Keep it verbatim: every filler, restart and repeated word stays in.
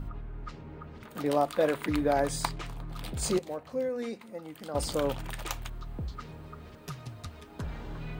It'll be a lot better for you guys. See it more clearly, and you can also